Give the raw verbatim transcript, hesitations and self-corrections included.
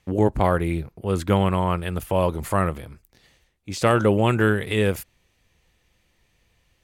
war party was going on in the fog in front of him. He started to wonder if